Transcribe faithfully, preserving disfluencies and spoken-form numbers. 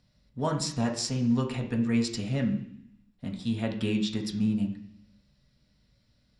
Once that same look had been raised to him, and he had gauged its meaning.